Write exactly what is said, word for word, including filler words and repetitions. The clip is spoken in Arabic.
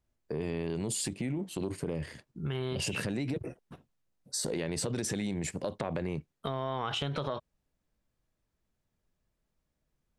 آه، نص كيلو صدور فراخ. بس ماشي. تخليه جبن، ص- يعني صدر سليم مش متقطع بانيه. اه عشان انت